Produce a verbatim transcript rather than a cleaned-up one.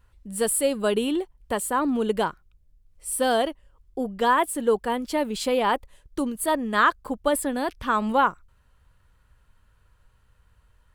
जसे वडील तसा मुलगा. सर, उगाच लोकांच्या विषयात तुमचं नाक खुपसणं थांबवा.